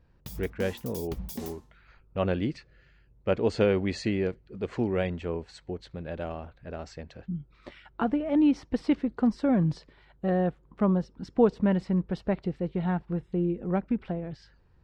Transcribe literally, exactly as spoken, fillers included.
recreational or, or non-elite, but also we see a, the full range of sportsmen at our at our centre. Are there any specific concerns uh, from a sports medicine perspective that you have with the rugby players?